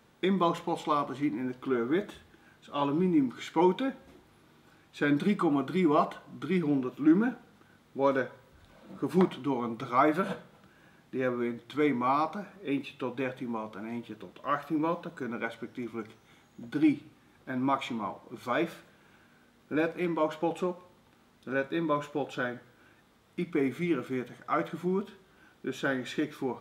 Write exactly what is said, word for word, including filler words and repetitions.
inbouwspots laten zien in de kleur wit. Het is aluminium gespoten. Zijn drie komma drie watt, driehonderd lumen. Worden gevoed door een driver. Die hebben we in twee maten. Eentje tot dertien watt en eentje tot achttien watt. Er kunnen respectievelijk drie en maximaal vijf L E D inbouwspots op. De L E D inbouwspots zijn I P vierenveertig uitgevoerd. Dus zijn geschikt voor